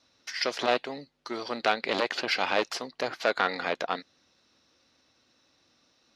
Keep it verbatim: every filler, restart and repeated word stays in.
Stoffleitungen gehören dank elektrischer Heizung der Vergangenheit an.